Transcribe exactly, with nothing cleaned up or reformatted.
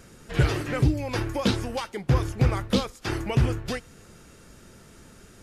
Now who on the fuss so I can bust when I cuss? My look bring